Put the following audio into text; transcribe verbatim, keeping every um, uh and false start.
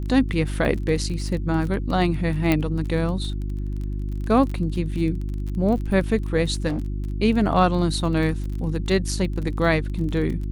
"Don't be afraid, Bessie," said Margaret, laying her hand on the girl's. "God can give you more perfect rest than even idleness on earth or the dead sleep of the grave can do."